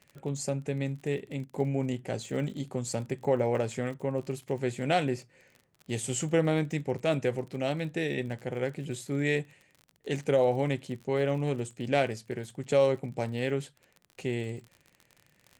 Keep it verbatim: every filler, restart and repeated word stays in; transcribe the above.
constantemente en comunicación y constante colaboración con otros profesionales. Y esto es supremamente importante. Afortunadamente, en la carrera que yo estudié, el trabajo en equipo era uno de los pilares, pero he escuchado de compañeros que